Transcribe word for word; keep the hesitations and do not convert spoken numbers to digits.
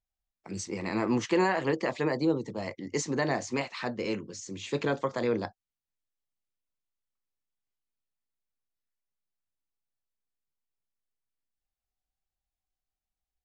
أنا س- يعني انا المشكله ان انا اغلبيه الافلام القديمه بتبقى الاسم ده انا سمعت حد قاله، بس مش فاكر انا اتفرجت عليه ولا لا.